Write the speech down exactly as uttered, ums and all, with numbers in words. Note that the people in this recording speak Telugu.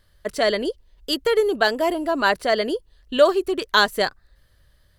మార్చాలని, ఇత్తడిని బంగారంగా మార్చాలని లోహితుడి ఆశ.